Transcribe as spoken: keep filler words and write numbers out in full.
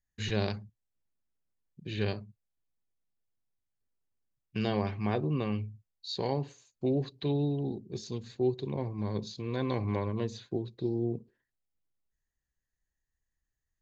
Já, já. Não, armado não. Só furto, assim, furto normal. Assim, não é normal, né? Mas furto.